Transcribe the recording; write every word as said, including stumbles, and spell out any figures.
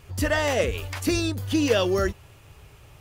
Today, Team Kia, where